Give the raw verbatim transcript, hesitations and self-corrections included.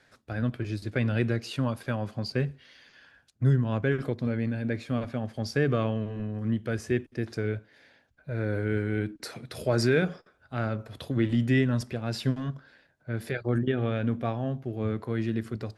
Par exemple, je sais pas, une rédaction à faire en français. Nous, je me rappelle, quand on avait une rédaction à faire en français, bah, on, on y passait peut-être euh, euh, tr- trois heures à- pour trouver l'idée, l'inspiration, euh, faire relire à nos parents pour euh, corriger les fautes